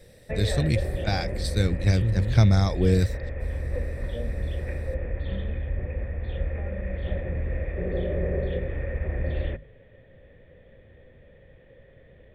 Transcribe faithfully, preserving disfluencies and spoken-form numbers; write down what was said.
There's so many facts that have, have come out with